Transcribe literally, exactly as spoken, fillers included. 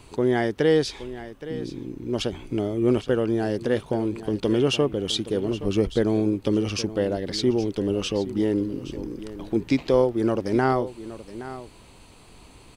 con línea de tres, no sé, no, yo no espero línea de tres con, con Tomelloso, pero sí que bueno, pues yo espero un Tomelloso súper agresivo, un Tomelloso bien juntito, bien ordenado.